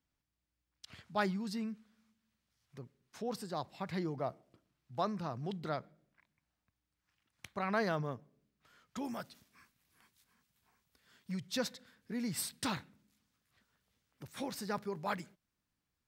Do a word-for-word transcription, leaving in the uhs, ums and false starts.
By using the forces of Hatha Yoga, Bandha, Mudra, Pranayama, too much, you just really stir the forces of your body.